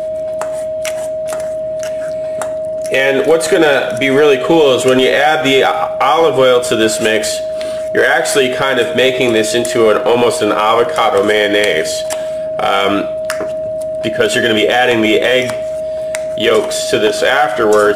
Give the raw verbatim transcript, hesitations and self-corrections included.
And what's going to be really cool is when you add the olive oil to this mix, you're actually kind of making this into an almost an avocado mayonnaise, um, because you're going to be adding the egg yolks to this afterwards.